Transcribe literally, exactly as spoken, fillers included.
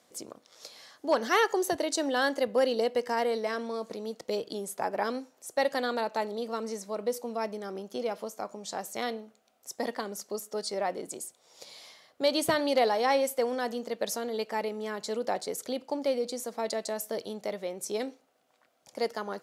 Bun, hai acum să trecem la întrebările pe care le-am primit pe Instagram. Sper că n-am ratat nimic, v-am zis, vorbesc cumva din amintire, a fost acum șase ani, sper că am spus tot ce era de zis. Medisan Mirela, ea este una dintre persoanele care mi-a cerut acest clip. Cum te-ai decis să faci această intervenție? Cred că am